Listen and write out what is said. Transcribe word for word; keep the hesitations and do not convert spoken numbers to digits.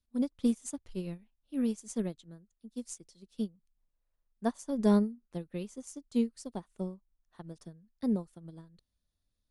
When it pleases a peer, he raises a regiment and gives it to the king. Thus have done their graces the Dukes of Athol, Hamilton, and Northumberland.